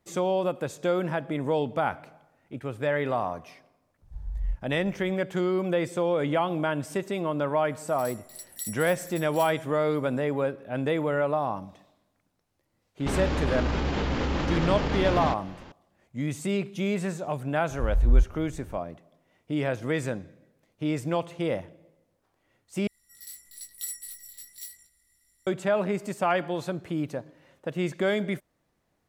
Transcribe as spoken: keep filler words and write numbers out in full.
saw that the stone had been rolled back. It was very large. And entering the tomb, they saw a young man sitting on the right side, dressed in a white robe, and they were and they were alarmed. He said to them, "Do not be alarmed. You seek Jesus of Nazareth, who was crucified. He has risen. He is not here. See, go tell his disciples and Peter that he's going before